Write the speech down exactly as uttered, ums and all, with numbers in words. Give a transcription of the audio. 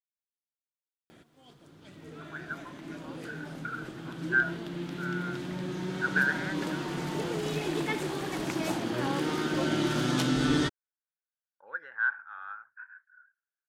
Ủa vậy hả? Ờ